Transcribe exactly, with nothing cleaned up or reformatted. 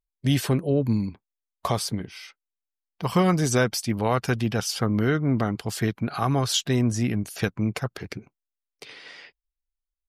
wie von oben, kosmisch. Doch hören Sie selbst die Worte, die das vermögen. Beim Propheten Amos stehen sie im vierten Kapitel.